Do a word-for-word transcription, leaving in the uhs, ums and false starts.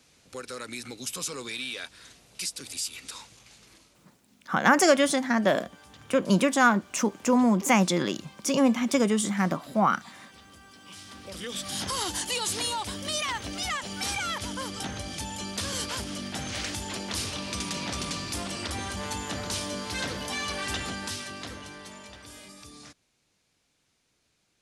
puerta ahora mismo, gustoso lo vería. ¿Qué estoy diciendo? 好，然后这个就是他的，就你就知道朱朱木在这里，这因为他这个就是他的话。